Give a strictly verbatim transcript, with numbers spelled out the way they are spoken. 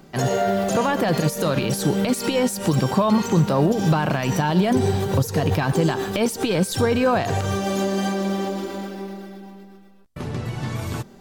Trovate altre storie su sbs.com.au barra Italian o scaricate la S B S Radio app.